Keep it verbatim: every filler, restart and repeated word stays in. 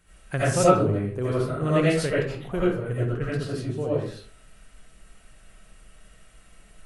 And suddenly there was an unexpected quiver in the princess's voice.